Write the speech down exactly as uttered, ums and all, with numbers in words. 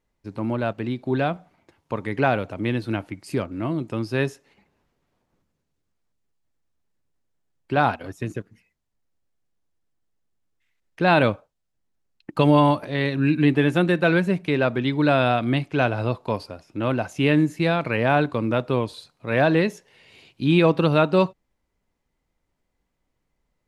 se tomó la película, porque claro, también es una ficción, ¿no? Entonces, claro, es ciencia ficción. Claro, como eh, lo interesante tal vez es que la película mezcla las dos cosas, ¿no? La ciencia real con datos reales y otros datos